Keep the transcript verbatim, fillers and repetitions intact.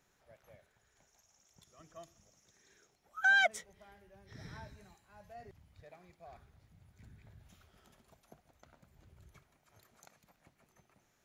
right there. It's uncomfortable. What? Some people find it uncomfortable. I, you know, I bet it. Sit on your pocket.